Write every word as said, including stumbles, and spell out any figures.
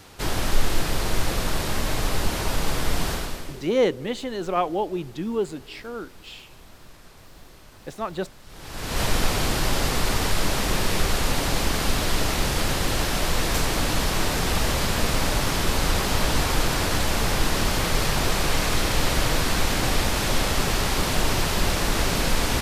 Did. Mission is about what we do as a church. It's not just